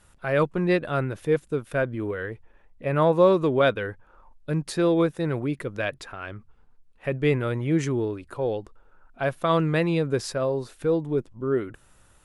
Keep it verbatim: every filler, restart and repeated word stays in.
I opened it on the fifth of February, and although the weather, until within a week of that time, had been unusually cold, I found many of the cells filled with brood.